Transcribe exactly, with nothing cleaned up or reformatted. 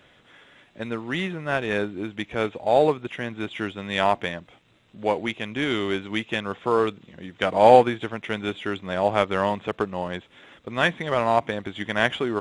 And the reason that is is because all of the transistors in the op-amp, what we can do is we can refer, you know, you've got all these different transistors and they all have their own separate noise. But the nice thing about an op-amp is you can actually